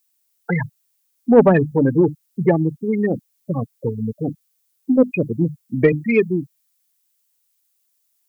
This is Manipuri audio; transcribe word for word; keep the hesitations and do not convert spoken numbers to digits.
ꯑꯌꯥ ꯃꯣꯕꯥꯏꯜ ꯐꯣꯟ ꯑꯗꯨ ꯌꯥꯝꯅ ꯇꯣꯏꯅ ꯆꯥꯔꯖ ꯇꯧꯔꯨꯅꯨꯀꯣ, ꯅꯠꯇ꯭ꯔꯕꯗꯤ ꯕꯦꯇ꯭ꯔꯤ ꯑꯗꯨ